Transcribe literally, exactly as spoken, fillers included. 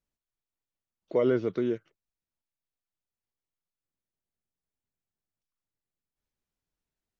¿Cuál es la tuya?